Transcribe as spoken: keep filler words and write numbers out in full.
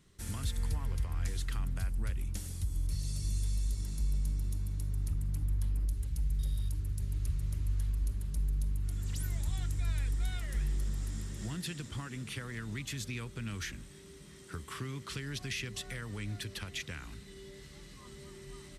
must qualify as combat ready. Once a departing carrier reaches the open ocean, her crew clears the ship's air wing to touchdown.